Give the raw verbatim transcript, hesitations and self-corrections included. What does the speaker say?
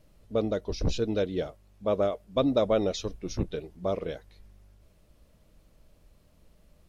bandako zuzendaria, bada banda bana sortu zuten barreak.